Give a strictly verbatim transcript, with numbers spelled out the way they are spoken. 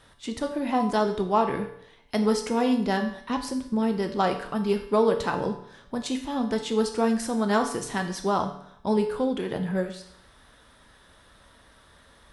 She took her hands out of the water and was drying them absent-minded like on the roller towel when she found that she was drying someone else's hand as well, only colder than hers.